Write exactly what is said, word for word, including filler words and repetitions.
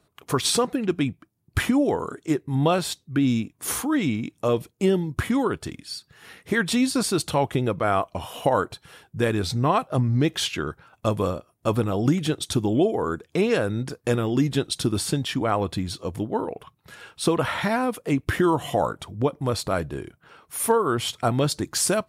for something to be pure, it must be free of impurities. Here, Jesus is talking about a heart that is not a mixture of a of an allegiance to the Lord and an allegiance to the sensualities of the world. So to have a pure heart, what must I do? First, I must accept